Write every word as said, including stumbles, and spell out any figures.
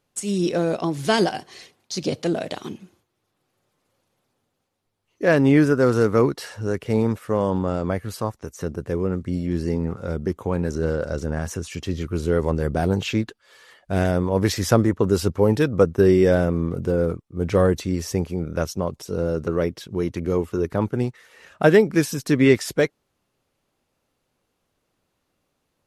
C E O of Valour, to get the lowdown. Yeah, news that there was a vote that came from uh, Microsoft that said that they wouldn't be using uh, Bitcoin as a as an asset strategic reserve on their balance sheet. Um, obviously, some people disappointed, but the um, the majority is thinking that that's not uh, the right way to go for the company. I think this is to be expected.